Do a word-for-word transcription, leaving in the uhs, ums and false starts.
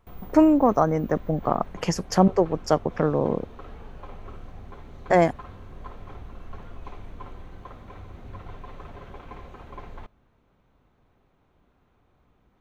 아픈 건 아닌데 뭔가 계속 잠도 못 자고 별로. 네.